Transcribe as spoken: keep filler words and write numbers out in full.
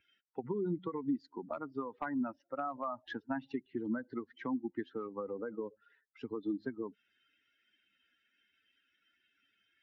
Po byłym torowisku, bardzo fajna sprawa, szesnaście kilometrów ciągu pieszo-rowerowego przechodzącego